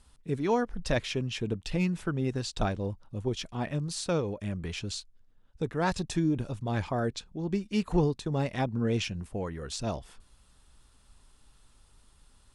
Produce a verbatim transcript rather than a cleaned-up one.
If your protection should obtain for me this title, of which I am so ambitious, the gratitude of my heart will be equal to my admiration for yourself.